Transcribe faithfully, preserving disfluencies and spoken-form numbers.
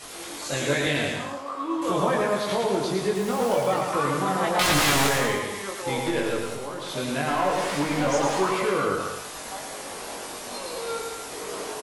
Say that again. The White House told us he didn't know about the Mar-a-Lago raid. He did, of course, and now we know for sure.